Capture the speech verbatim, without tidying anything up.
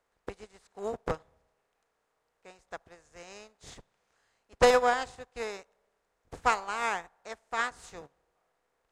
pedir desculpa quem está presente. Então, eu acho que falar é fácil.